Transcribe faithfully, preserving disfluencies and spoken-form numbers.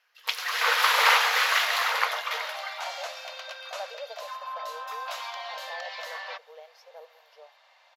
A la vida d'aquesta faena, marcada per la turbulència del Montsó.